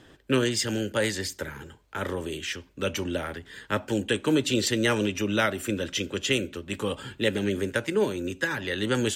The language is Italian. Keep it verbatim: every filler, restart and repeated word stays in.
Noi siamo un paese strano, a rovescio, da giullari, appunto, e come ci insegnavano i giullari fin dal Cinquecento, dico, li abbiamo inventati noi in Italia, li abbiamo